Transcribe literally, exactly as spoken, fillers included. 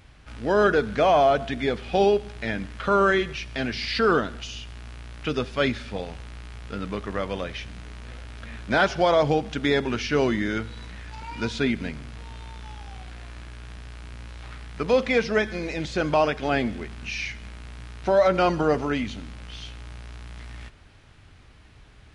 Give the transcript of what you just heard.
Word of God to give hope and courage and assurance to the faithful in the book of Revelation. And that's what I hope to be able to show you this evening. The book is written in symbolic language for a number of reasons.